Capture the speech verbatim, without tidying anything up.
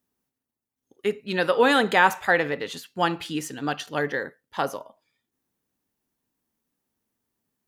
it, you know, the oil and gas part of it is just one piece in a much larger puzzle.